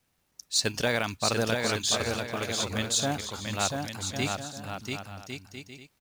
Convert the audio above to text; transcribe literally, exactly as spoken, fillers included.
Centra gran part de la col·lecció comença amb l'art antic.